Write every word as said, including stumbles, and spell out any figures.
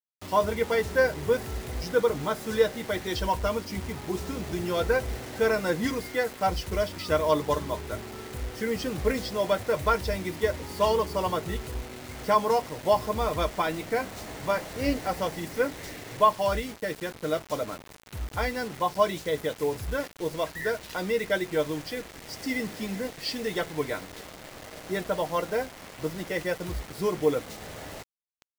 Hozirgi paytda biz juda bir mas'uliyatli paytda yashamoqdamiz, chunki butun dunyoda koronavirusga qarshi kurash ishlari olib borilmoqda. Shuning uchun birinchi navbatda barchangizga sog'lik, salomatlik, kamroq vahima va panika va eng asosiysi bahoriy kayfiyat tilab qolaman. Aynan bahoriy kayfiyat to'g'risida o'z vaqtida amerikalik yozuvchi Stephen Kingning shunday gapi bo'lgan. Erta bahorda bizning kayfiyatimiz zo'r bo'lib,